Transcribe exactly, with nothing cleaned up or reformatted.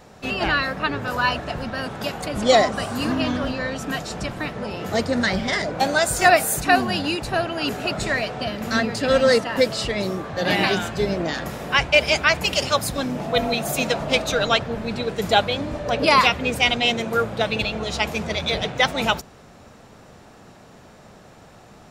He and I are kind of alike, that we both get physical, yes. but you handle yours much differently. Like in my head. Unless so it's, it's totally, you totally picture it then. When I'm you're totally picturing that yeah. I'm just doing that. I, it, it, I think it helps when, when we see the picture, like when we do with the dubbing, like with yeah. the Japanese anime, and then we're dubbing in English. I think that it, it definitely helps.